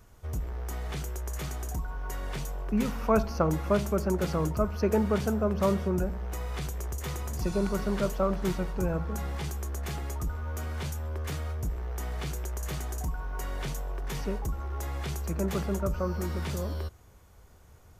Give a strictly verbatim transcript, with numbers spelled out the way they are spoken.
ये first sound, first person का sound था। अब सेकंड पर्सन का हम साउंड सुन रहे हैं। सेकंड पर्सन का आप साउंड सुन सकते हो यहाँ पे। से सेकंड पर्सन का आप साउंड सुन सकते हो।